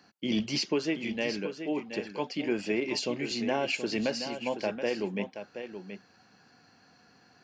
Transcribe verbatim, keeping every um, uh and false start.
Il disposait d'une aile haute cantilever et son usinage faisait massivement appel au métal.